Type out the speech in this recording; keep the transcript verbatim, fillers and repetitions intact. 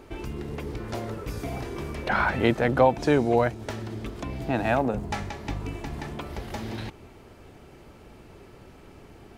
God, he ate that gulp too, boy. He inhaled it.